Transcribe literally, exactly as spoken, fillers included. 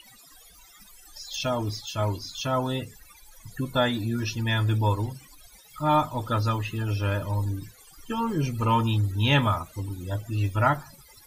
Strzały, strzały, strzały. Tutaj już nie miałem wyboru, a okazało się, że on, on już broni nie ma. To był jakiś wrak